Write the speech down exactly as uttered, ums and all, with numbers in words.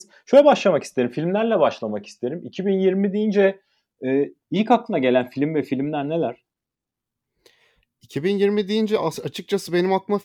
Şöyle başlamak isterim, filmlerle başlamak isterim. iki bin yirmi deyince e, ilk aklına gelen film ve filmler neler? iki bin yirmi deyince açıkçası benim aklıma